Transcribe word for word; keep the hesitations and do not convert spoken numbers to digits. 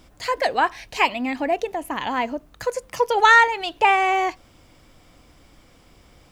ถ้าเกิดว่าแขกในงานเขาได้กินแต่สาหร่ายเขาเขาจะเขาจะว่าอะไรไหมแก